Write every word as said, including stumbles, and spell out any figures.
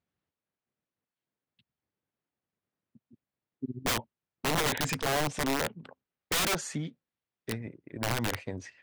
No, un electrificado sería, pero sí eh, de una emergencia.